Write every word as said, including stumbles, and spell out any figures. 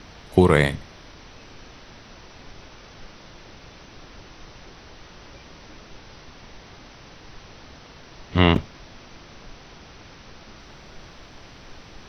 كورة يعني. مم.